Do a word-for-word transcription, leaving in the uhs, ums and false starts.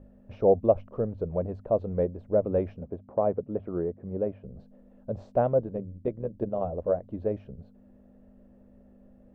Shaw blushed crimson when his cousin made this revelation of his private literary accumulations, and stammered in indignant denial of her accusations.